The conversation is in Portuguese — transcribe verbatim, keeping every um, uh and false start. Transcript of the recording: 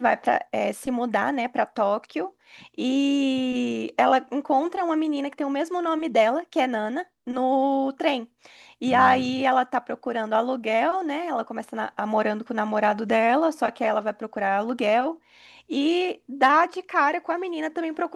vai para se mudar, né, para Tóquio, e ela encontra uma menina que tem o mesmo nome dela, que é Nana, no trem. E aí Hum. ela tá procurando aluguel, né? Ela começa na- a morando com o namorado dela, só que aí ela vai procurar aluguel e dá de cara com a menina também procurando